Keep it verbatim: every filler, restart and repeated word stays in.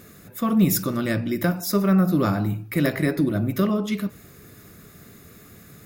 Forniscono le abilità sovrannaturali che la creatura mitologica